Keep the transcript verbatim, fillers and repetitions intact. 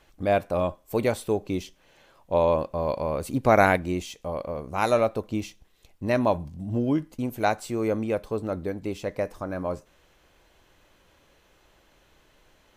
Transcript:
mert a fogyasztók is, a, a, az iparág is, a, a vállalatok is nem a múlt inflációja miatt hoznak döntéseket, hanem az